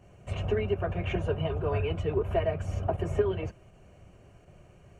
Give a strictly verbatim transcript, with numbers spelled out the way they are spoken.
Three different pictures of him going into FedEx facilities.